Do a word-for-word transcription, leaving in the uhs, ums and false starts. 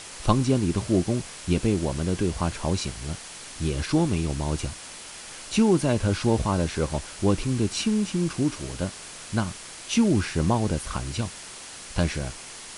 房间里的护工也被我们的对话吵醒了，也说没有猫叫。就在他说话的时候，我听得清清楚楚的，那就是猫的惨叫。但是